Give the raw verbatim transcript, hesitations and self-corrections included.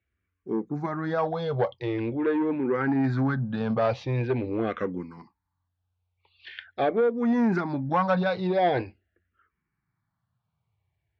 okuva lwe yaweebwa engule y'omulwanirizi w'eddembe asinze mu mwaka guno. Ab'obuyinza mu ggwanga lya Iran